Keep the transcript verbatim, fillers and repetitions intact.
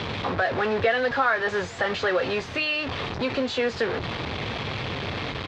But when you get in the car, this is essentially what you see. You can choose to